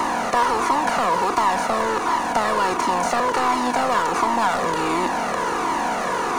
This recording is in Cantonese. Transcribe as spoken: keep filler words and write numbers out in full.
大號風球好大風，大圍田心街依家橫風橫雨。